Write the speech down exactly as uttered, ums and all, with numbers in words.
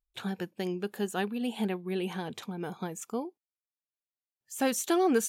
type of thing because I really had a really hard time at high school. So still on this